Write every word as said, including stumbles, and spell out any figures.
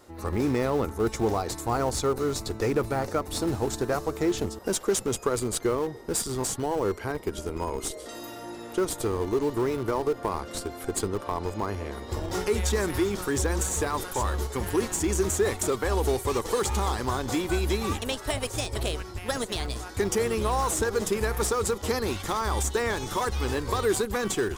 From email and virtualized file servers to data backups and hosted applications. As Christmas presents go, this is a smaller package than most. Just a little green velvet box that fits in the palm of my hand. H M V presents South Park, complete season six, available for the first time on D V D. It makes perfect sense. Okay, run with me on this. Containing all seventeen episodes of Kenny, Kyle, Stan, Cartman, and Butter's adventures.